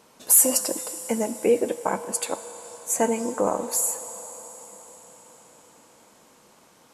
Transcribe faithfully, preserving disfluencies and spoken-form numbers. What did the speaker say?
assistant in a big department store selling gloves.